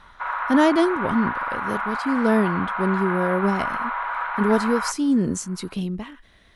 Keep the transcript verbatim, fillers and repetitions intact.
and I don't wonder that what you learned when you were away, and what you have seen since you came back,